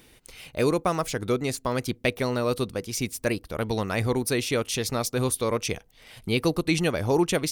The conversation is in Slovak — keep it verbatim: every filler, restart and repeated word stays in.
Európa má však dodnes v pamäti pekelné leto dvetisíctri, ktoré bolo najhorúcejšie od šestnásteho storočia. Niekoľkotyžňové horúčavy